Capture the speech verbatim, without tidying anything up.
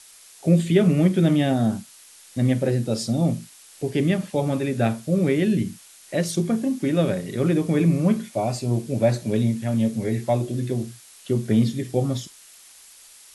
confia muito na minha, na minha apresentação, porque minha forma de lidar com ele é super tranquila, velho. Eu lido com ele muito fácil, eu converso com ele, entro em reunião com ele, falo tudo que eu, que eu penso de forma